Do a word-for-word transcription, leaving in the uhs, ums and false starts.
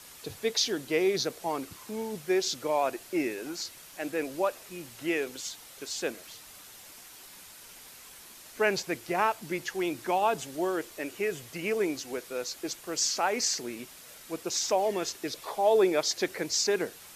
to fix your gaze upon who this God is and then what he gives to sinners. Friends, the gap between God's worth and his dealings with us is precisely what the psalmist is calling us to consider.